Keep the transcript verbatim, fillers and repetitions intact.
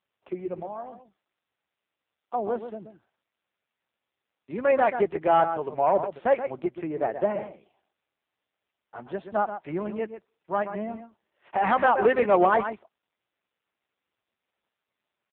to you tomorrow? Oh, listen. You may not get to God till tomorrow, but Satan will get to you that day. I'm just not feeling it right now. How about living a life